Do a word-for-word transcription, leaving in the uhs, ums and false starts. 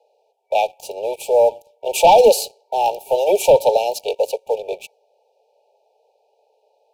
back to neutral, and try this um, from neutral to landscape. That's a pretty big